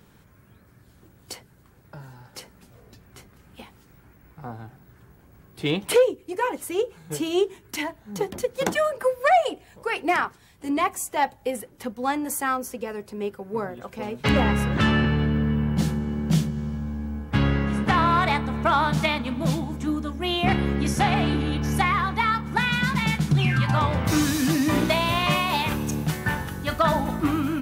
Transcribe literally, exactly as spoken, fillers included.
T. Uh, t, t, yeah. Uh, T? T! You got it, see? T, t, t, t. You're doing great! Great, now, the next step is to blend the sounds together to make a word, okay? Yes. You start at the front and you move to the rear. You say each sound out loud and clear. You go, mm, that. You go, mm.